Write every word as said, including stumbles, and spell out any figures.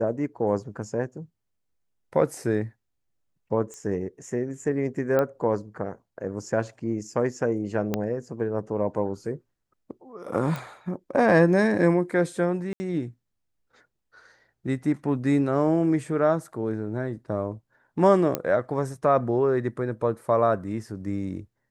entidade cósmica, certo? Pode ser. Pode ser. Se ele seria uma entidade cósmica, eh, você acha que só isso aí já não é sobrenatural para você? Ah, É, né? É uma questão de, de tipo, de não misturar as coisas, né? E tal. Mano, a conversa tá boa e depois não pode falar disso, de